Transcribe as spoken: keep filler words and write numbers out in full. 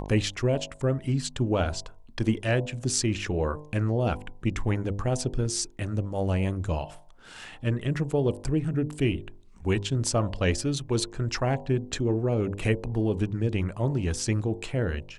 They stretched from east to west to the edge of the seashore and left between the precipice and the Malayan Gulf, an interval of three hundred feet, which in some places was contracted to a road capable of admitting only a single carriage.